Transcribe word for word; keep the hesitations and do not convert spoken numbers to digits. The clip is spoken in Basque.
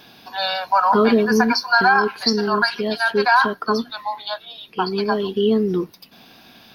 Gaur egun, egoitza nagusia Suitzako Geneva hirian du.